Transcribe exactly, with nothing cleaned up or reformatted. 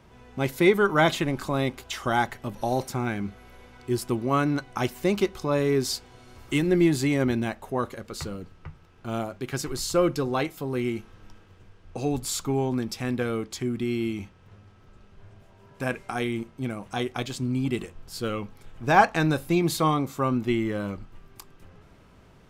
My favorite Ratchet and Clank track of all time is the one, I think it plays in the museum in that Quark episode, uh, because it was so delightfully old school Nintendo two D that I, you know, I, I just needed it. So that and the theme song from the uh,